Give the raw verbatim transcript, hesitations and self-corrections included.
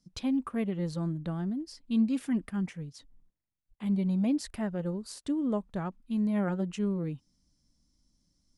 ten creditors on the diamonds in different countries, and an immense capital still locked up in their other jewellery.